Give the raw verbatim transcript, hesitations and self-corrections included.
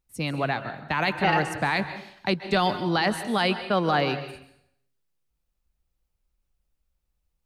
seeing whatever. That I can yes. respect. I don't less like the like